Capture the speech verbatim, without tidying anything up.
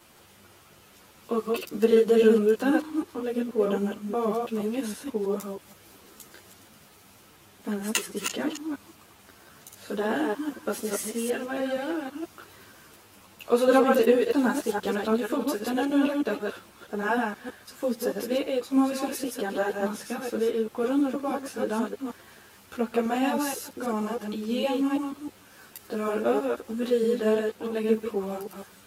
Och vrider runt den och lägger på den baklänges på vänsterstickan. Så där, fast ni ser vad jag gör. Och så drar vi inte ut den här stickan utan vi fortsätter när du lagt upp den här. Så fortsätter vi som om vi ska sticka där den ska. Så vi går runt på baksidan, plockar med oss garnet igenom, drar upp, vrider och lägger på